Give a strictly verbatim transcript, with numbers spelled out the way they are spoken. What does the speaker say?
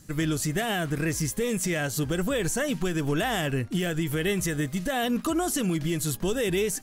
velocidad, resistencia, superfuerza y puede volar. Y a diferencia de Titán, conoce muy bien sus poderes